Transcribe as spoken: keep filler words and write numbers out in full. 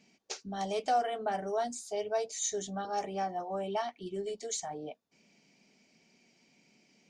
Maleta horren barruan zerbait susmagarria dagoela iruditu zaie.